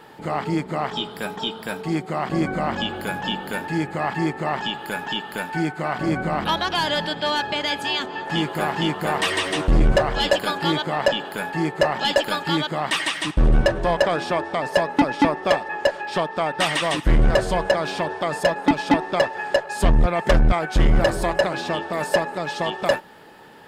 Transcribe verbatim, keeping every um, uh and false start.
Kika, kika, kika, kika, kika, kika, kika, kika, kika, kika, kika, kika. Calma, garoto, tô apertadinha. Kika, kika, kika, vai de calma, kika, kika, vai de calma. Toca xota, soca xota, xota das novinhas, soca xota, soca xota, soca na apertadinha, soca xota, soca xota.